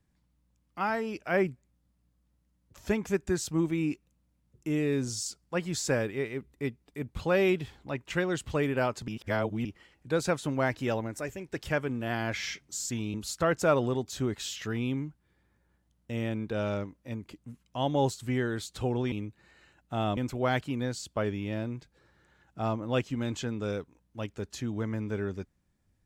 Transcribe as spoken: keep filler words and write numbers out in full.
I I think that this movie is, like you said, it it it played like trailers played it out to be. Yeah, we it does have some wacky elements. I think the Kevin Nash scene starts out a little too extreme, and uh, and almost veers totally um, into wackiness by the end. Um, and like you mentioned, the like the two women that are the